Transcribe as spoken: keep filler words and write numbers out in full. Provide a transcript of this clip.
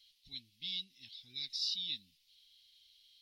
Poent bihan er c'hallag sienn.